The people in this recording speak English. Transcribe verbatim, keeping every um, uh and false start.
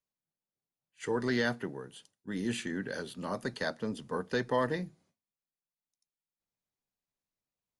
Shortly afterwards, reissued as Not the Captain's Birthday Party?